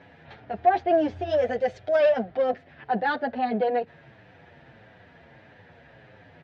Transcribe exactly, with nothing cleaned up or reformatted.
The first thing you see is a display of books about the pandemic.